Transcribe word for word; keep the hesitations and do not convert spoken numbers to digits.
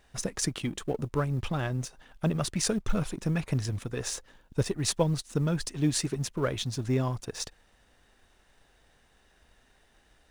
must execute what the brain planned, and it must be so perfect a mechanism for this that it responds to the most elusive inspirations of the artist.